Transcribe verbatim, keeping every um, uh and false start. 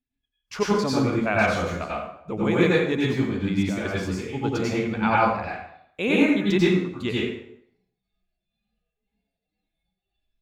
took some of the fast rushers out. The way that they did with these guys was able to take them out of that. And you didn't forget